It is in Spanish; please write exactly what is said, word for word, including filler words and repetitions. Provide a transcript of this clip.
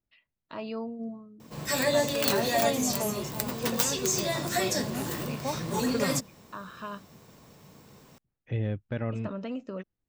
Hay un 카메라에 요리하는 곳에서 싱싱한 활전과 우리보다 ajá. Eh, pero n- Bustamante estuvo.